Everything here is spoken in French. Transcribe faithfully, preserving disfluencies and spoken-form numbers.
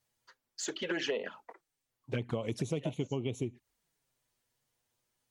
ce qui le gère. D'accord, et c'est ça qui te fait progresser.